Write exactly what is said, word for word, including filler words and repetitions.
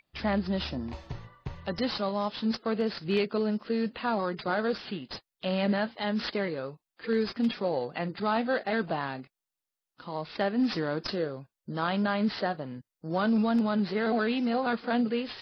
Transmission. Additional options for this vehicle include power driver seat, A M F M stereo, cruise control and driver airbag. Call seven zero two, nine nine seven, one one one zero or email our friendly